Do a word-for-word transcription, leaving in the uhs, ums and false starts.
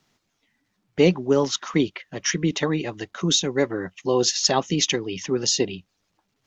Big Wills Creek, a tributary of the Coosa River, flows southeasterly through the city.